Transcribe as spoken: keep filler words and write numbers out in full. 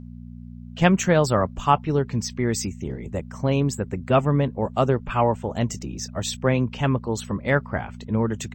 Chemtrails are a popular conspiracy theory that claims that the government or other powerful entities are spraying chemicals from aircraft in order to